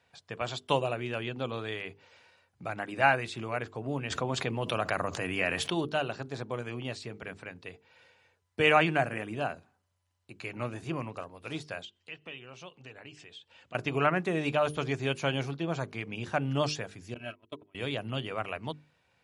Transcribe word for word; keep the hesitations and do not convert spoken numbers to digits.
Te pasas toda la vida oyendo lo de banalidades y lugares comunes, cómo es que en moto la carrocería eres tú, tal, la gente se pone de uñas siempre enfrente. Pero hay una realidad, y que no decimos nunca los motoristas, es peligroso de narices. Particularmente he dedicado estos dieciocho años últimos a que mi hija no se aficione a la moto como yo y a no llevarla en moto.